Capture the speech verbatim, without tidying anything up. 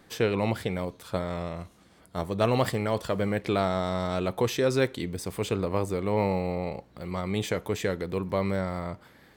שלא מכינה אותך, העבודה לא מכינה אותך באמת לקושי הזה, כי בסופו של דבר זה לא, אני מאמין שהקושי הגדול בא מה,